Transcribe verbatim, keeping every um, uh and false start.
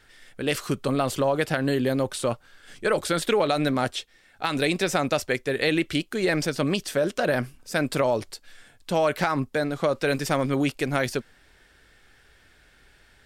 väl F sjutton-landslaget här nyligen också. Gör också en strålande match. Andra intressanta aspekter. Eli Pikku jämställd som mittfältare centralt. Tar kampen, sköter den tillsammans med Wickenheiser.